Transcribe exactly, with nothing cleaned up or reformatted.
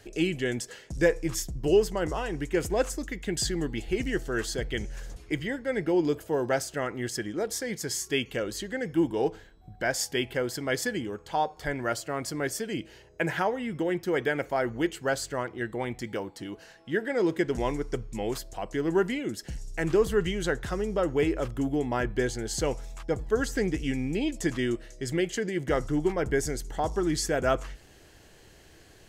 agents that it blows my mind, because let's look at consumer behavior for a second. If you're going to go look for a restaurant in your city, let's say it's a steakhouse, you're going to Google best steakhouse in my city or top ten restaurants in my city. And how are you going to identify which restaurant you're going to go to? You're going to look at the one with the most popular reviews, and those reviews are coming by way of Google My Business. So the first thing that you need to do is make sure that you've got Google My Business properly set up.